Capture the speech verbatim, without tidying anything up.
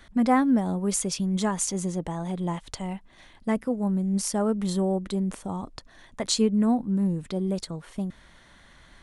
Madame Mel was sitting just as Isabel had left her, like a woman so absorbed in thought that she had not moved a little finger.